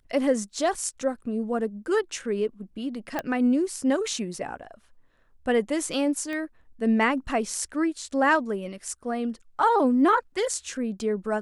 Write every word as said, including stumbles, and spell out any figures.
It has just struck me what a good tree it would be to cut my new snowshoes out of." But at this answer, the magpie screeched loudly and exclaimed, "Oh, not this tree, dear brother.